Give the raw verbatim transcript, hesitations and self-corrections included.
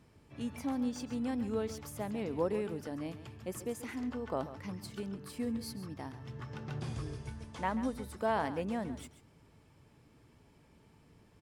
이천이십이년 유월 십삼일 월요일 오전에 에스비에스 한국어 간추린 주요 뉴스입니다. 남호주주가 내년